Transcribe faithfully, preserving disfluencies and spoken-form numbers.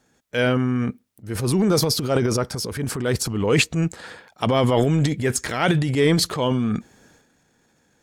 Ähm, wir versuchen das, was du gerade gesagt hast, auf jeden Fall gleich zu beleuchten. Aber warum die, jetzt gerade die Gamescom